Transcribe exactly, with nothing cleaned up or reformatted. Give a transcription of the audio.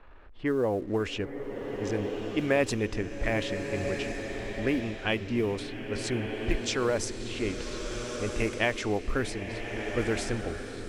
Hero worship is an imaginative passion in which latent ideals assume picturesque shapes and take actual persons for their symbols.